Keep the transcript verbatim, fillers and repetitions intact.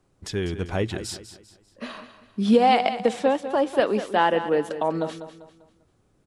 to the pages? Yeah, the first place that we started was on the